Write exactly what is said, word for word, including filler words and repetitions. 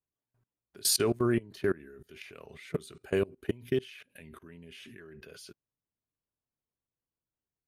The silvery interior of the shell shows a pale pinkish and greenish iridescence.